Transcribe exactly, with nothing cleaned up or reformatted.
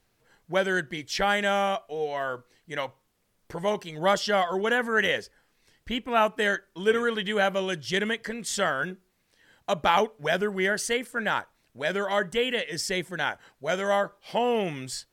whether it be China or, you know, provoking Russia or whatever it is. People out there literally do have a legitimate concern about whether we are safe or not, whether our data is safe or not, whether our homes